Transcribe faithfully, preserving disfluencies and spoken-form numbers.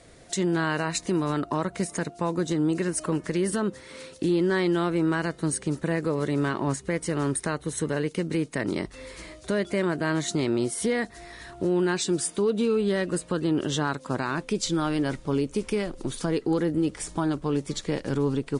Na raštimovan orkestar pogođen migrantskom krizom i najnovim maratonskim pregovorima o specijalnom statusu Velike Britanije. To je tema današnje emisije. U našem studiju je gospodin Žarko Rakić, novinar Politike, u stvari urednik spoljnopolitičke rubrike u